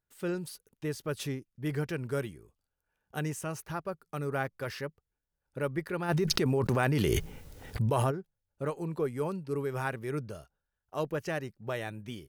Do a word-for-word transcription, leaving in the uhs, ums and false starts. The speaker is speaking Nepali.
फिल्म्स त्यसपछि विघटन गरियो अनि संस्थापक अनुराग कश्यप र विक्रमादित्य मोटवानीले बहल र उनको यौन दुर्व्यवहार विरुद्ध औपचारिक बयान दिए।